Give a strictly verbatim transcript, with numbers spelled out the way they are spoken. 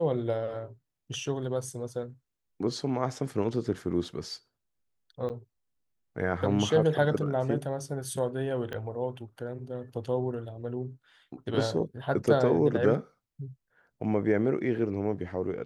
ولا في الشغل بس مثلا؟ بص، هم احسن في نقطة الفلوس بس. اه. يعني طب هم مش شايف حرفيا الحاجات اللي دلوقتي. عملتها مثلا السعودية والإمارات والكلام ده، التطور اللي عملوه بص، تبقى هو حتى التطور للعلم؟ ده هم بيعملوا ايه غير ان هم بيحاولوا